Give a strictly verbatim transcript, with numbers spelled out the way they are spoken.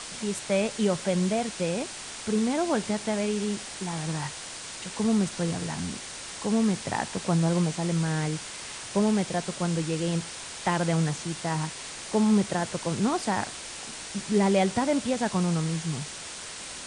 dijiste y ofenderte, primero volteate a ver y di, la verdad, yo cómo me estoy hablando, cómo me trato cuando algo me sale mal, cómo me trato cuando llegué tarde a una cita, cómo me trato con... No, o sea, la lealtad empieza con uno mismo.